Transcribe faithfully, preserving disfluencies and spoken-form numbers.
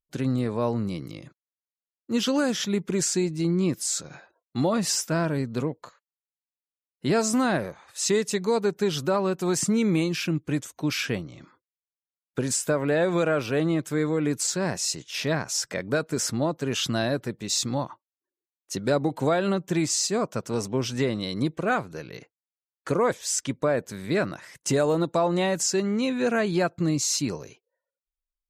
внутреннее волнение. «Не желаешь ли присоединиться, мой старый друг? Я знаю, все эти годы ты ждал этого с не меньшим предвкушением. Представляю выражение твоего лица сейчас, когда ты смотришь на это письмо. Тебя буквально трясет от возбуждения, не правда ли? Кровь вскипает в венах, тело наполняется невероятной силой.